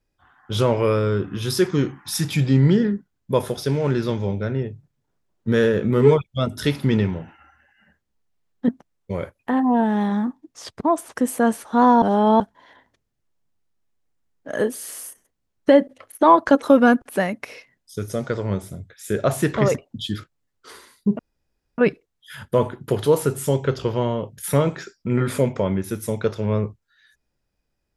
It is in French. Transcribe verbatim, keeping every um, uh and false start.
Genre, euh, je sais que si tu dis mille, bah forcément, les hommes vont gagner. Mais, mais moi, je veux un strict minimum. Ouais. Euh, je pense que ça sera euh, sept cent quatre-vingt-cinq. Sept cent quatre-vingt-cinq. C'est assez précis Oui, comme chiffre. oui. Donc, pour toi, sept cent quatre-vingt-cinq ne le font pas, mais sept cent quatre-vingts.